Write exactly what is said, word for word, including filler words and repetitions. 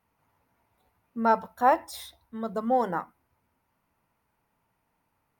ما بقتش مضمونة.